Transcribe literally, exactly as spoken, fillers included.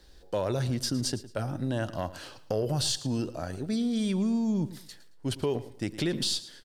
boller hele tiden til børnene, og overskud, og wii, woo. Husk på, det er glims,